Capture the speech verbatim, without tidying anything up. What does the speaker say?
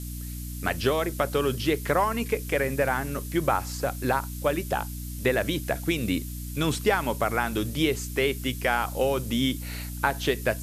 maggiori patologie croniche che renderanno più bassa la qualità della vita. Quindi non stiamo parlando di estetica o di accettazione